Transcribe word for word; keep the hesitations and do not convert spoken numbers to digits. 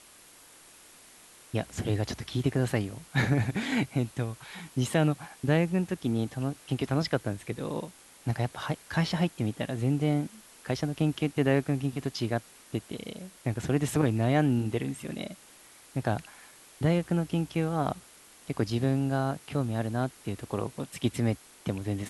いや、それがちょっと聞いてくださいよ。えっと、実際あの、大学の時にたの研究楽しかったんですけど、なんかやっぱはい会社入ってみたら全然、会社の研究って大学の研究と違ってて、なんかそれですごい悩んでるんですよね。なんか、大学の研究は結構自分が興味あるなっていうところをこう突き詰めても全然